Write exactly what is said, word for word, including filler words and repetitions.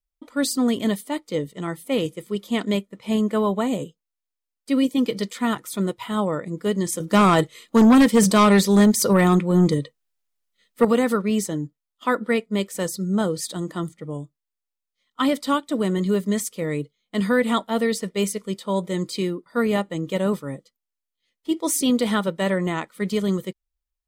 personally ineffective in our faith if we can't make the pain go away? Do we think it detracts from the power and goodness of God when one of his daughters limps around wounded? For whatever reason, heartbreak makes us most uncomfortable. I have talked to women who have miscarried and heard how others have basically told them to hurry up and get over it. People seem to have a better knack for dealing with